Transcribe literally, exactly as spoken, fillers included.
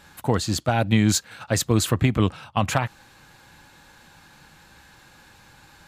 of course, is bad news, I suppose, for people on track.